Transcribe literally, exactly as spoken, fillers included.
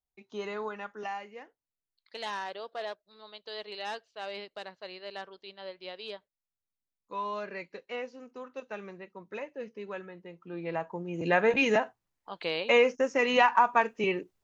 quiere buena playa. Claro, para un momento de relax, ¿sabes? Para salir de la rutina del día a día. Correcto. Es un tour totalmente completo. Este igualmente incluye la comida y la bebida. Ok. Este sería a partir